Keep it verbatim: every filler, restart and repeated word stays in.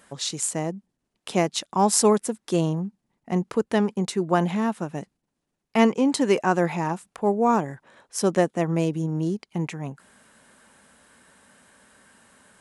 she said. Catch all sorts of game and put them into one half of it, and into the other half pour water, so that there may be meat and drink.